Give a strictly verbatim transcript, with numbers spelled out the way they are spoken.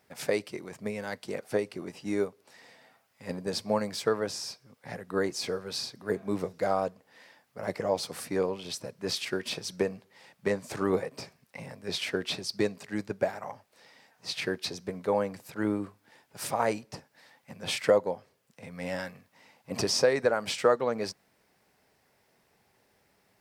fake it with me, and I can't fake it with you. And in this morning service, I had a great service, a great move of God. But I could also feel just that this church has been been through it. And this church has been through the battle. This church has been going through the fight and the struggle. Amen. And to say that I'm struggling is